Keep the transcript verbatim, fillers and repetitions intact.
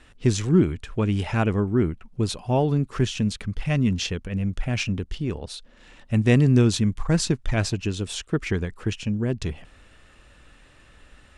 His root, what he had of a root, was all in Christian's companionship and impassioned appeals, and then in those impressive passages of Scripture that Christian read to him.